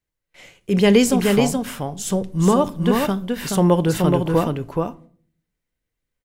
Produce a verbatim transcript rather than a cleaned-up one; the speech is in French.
Eh bien, les enfants, eh bien, les enfants sont morts de faim. Ils sont morts de faim de quoi ?